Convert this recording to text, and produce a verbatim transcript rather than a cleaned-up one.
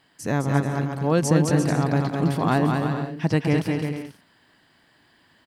Er hat in Callcentern gearbeitet und vor allem hat er Geld verdient.